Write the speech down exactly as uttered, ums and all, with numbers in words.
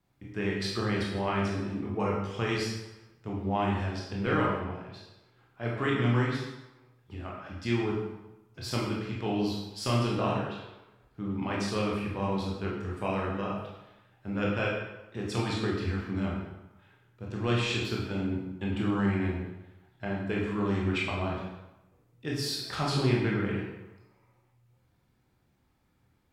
they experience wines and, and what a place the wine has in their own lives. I have great memories. You know, I deal with some of the people's sons and daughters who might still have a few bottles that their, their father had left. And that, that it's always great to hear from them. But the relationships have been enduring and, and they've really enriched my life. It's constantly invigorating.